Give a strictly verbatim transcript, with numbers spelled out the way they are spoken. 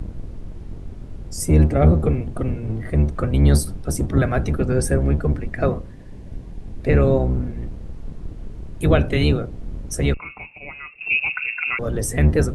Sí, el trabajo con, con, gen- con niños así problemáticos debe ser muy complicado, pero mm, igual te digo, o sea, yo con adolescentes